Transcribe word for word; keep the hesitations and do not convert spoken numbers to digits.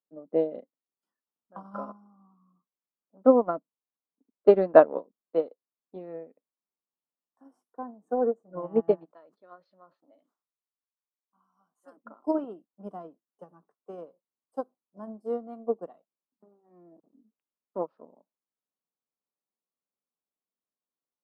ので、なんかああ。どうなってるんだろうっていう確かにそうですのを見てね。みたい気はしますね。ああ、すっなんかごい未来じゃなくて、ちょ何十年後ぐらい。うーん、そうそう。